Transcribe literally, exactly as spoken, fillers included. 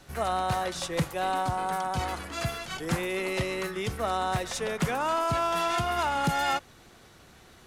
Vai chegar, ele vai chegar.